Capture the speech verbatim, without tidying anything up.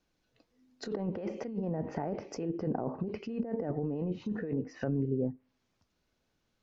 Zu den Gästen jener Zeit zählten auch Mitglieder der rumänischen Königsfamilie.